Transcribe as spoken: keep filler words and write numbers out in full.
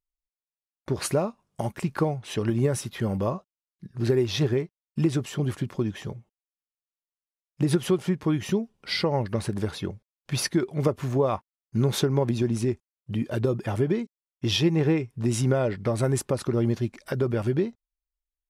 Pour cela, en cliquant sur le lien situé en bas, vous allez gérer les options du flux de production. Les options de flux de production changent dans cette version, puisqu'on va pouvoir non seulement visualiser du Adobe R V B, générer des images dans un espace colorimétrique Adobe R V B,